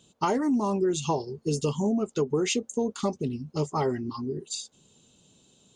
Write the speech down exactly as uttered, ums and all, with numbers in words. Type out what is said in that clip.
Ironmongers Hall is the home of the Worshipful Company of Ironmongers.